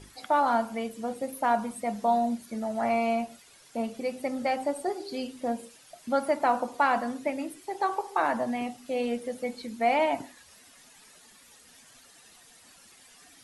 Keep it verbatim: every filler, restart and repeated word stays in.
Te falar, às vezes você sabe se é bom, se não é. É, queria que você me desse essas dicas. Você tá ocupada? Não sei nem se você tá ocupada, né? Porque se você tiver,